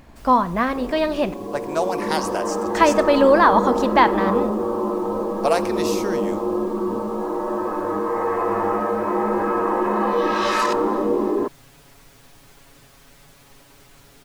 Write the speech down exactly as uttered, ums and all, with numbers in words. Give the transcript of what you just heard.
ก่อนหน้านี้ก็ยังเห็น like no one has that statistic. ใครจะไปรู้ล่ะว่าเขาคิดแบบนั้น But I can assure you